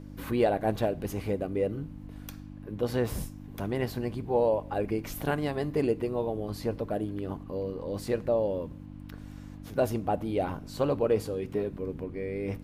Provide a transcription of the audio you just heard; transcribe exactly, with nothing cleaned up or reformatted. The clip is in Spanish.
fui a la cancha del P S G también. Entonces también es un equipo al que extrañamente le tengo como cierto cariño o, o cierto, cierta simpatía. Solo por eso, ¿viste? Por, porque